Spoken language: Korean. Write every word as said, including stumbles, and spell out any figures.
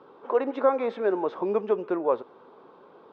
꺼림직한 게 있으면 뭐 헌금 좀 들고 와서